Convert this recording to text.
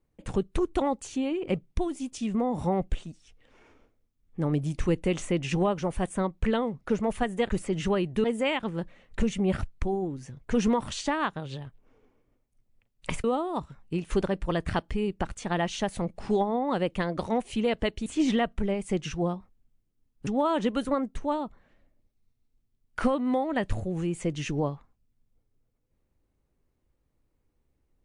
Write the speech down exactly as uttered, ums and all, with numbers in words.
être tout entier est positivement rempli. Non mais dites où est-elle cette joie, que j'en fasse un plein, que je m'en fasse d'air, que cette joie est de réserve, que je m'y repose, que je m'en recharge. Est-ce dehors, et il faudrait pour l'attraper partir à la chasse en courant avec un grand filet à papy. Si je l'appelais cette joie, joie, j'ai besoin de toi. Comment la trouver cette joie ?